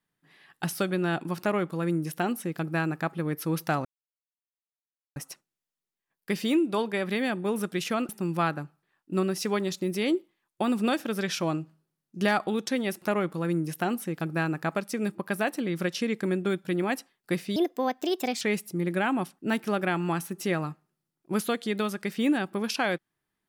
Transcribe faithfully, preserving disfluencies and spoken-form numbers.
Особенно во второй половине дистанции, когда накапливается усталость. Кофеин долгое время был запрещен в ВАДА, но на сегодняшний день он вновь разрешен. Для улучшения второй половины дистанции, когда на спортивных показателей, врачи рекомендуют принимать кофеин по три-шесть миллиграммов на килограмм массы тела. Высокие дозы кофеина повышают